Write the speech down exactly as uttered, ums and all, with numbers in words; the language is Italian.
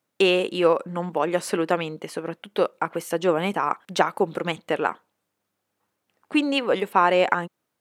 e io non voglio assolutamente, soprattutto a questa giovane età, già comprometterla. Quindi voglio fare anche